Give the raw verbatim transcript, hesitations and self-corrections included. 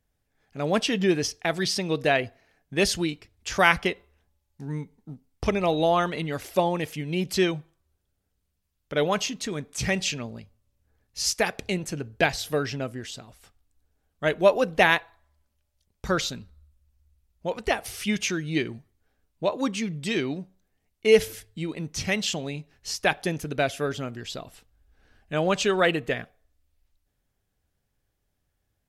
And I want you to do this every single day this week. Track it. Put an alarm in your phone if you need to. But I want you to intentionally step into the best version of yourself. Right? What would that person, what would that future you, what would you do if you intentionally stepped into the best version of yourself? And I want you to write it down.